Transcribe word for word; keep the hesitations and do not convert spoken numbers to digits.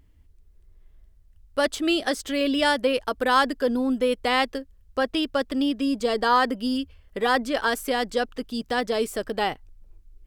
पच्छमी आस्ट्रेलिया दे अपराध कनून दे तैह्‌त, पति पत्नी दी जैदाद गी राज्य आसेआ जब्त कीता जाई सकदा ऐ।